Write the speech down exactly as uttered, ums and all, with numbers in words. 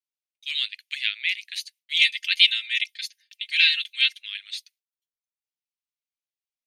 kolmandik Põhja-Ameerikast, viiendik Ladina-Ameerikast ning ülejäänud mujalt maailmast.